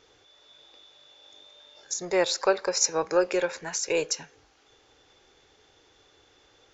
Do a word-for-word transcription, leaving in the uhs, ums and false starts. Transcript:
сбер сколько всего блогеров на свете